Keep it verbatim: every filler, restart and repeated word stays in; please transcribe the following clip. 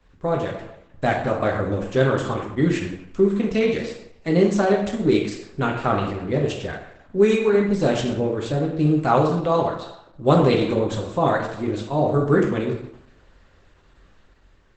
project, backed up by her most generous contribution, proved contagious, and inside of two weeks, not counting Henrietta's check, we were in possession of over seventeen thousand dollars, one lady going so far as to give us all her bridge winnings.